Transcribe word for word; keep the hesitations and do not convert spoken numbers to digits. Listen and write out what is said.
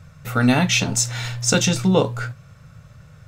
different actions, such as look,